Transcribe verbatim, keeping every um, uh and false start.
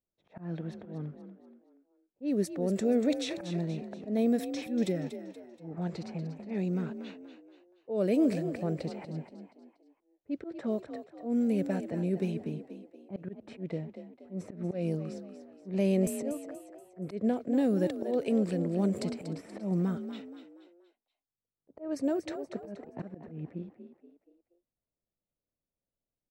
The child was born. He was born to a rich family of the name of Tudor, who wanted him very much. All England wanted him. People talked only about the new baby, Edward Tudor, Prince of Wales, who lay in silk and did not know that all England wanted him so much. But there was no talk about the other baby.